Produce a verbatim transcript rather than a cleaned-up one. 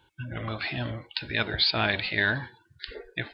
I'm going to move him to the other side here. If